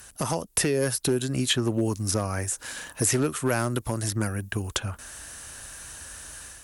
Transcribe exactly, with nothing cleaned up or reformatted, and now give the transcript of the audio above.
A hot tear stood in each of the warden's eyes as he looked round upon his married daughter.